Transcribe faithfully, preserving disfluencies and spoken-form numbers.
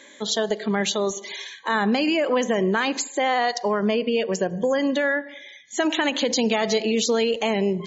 show the commercials. Uh, maybe it was a knife set, or maybe it was a blender, some kind of kitchen gadget usually, and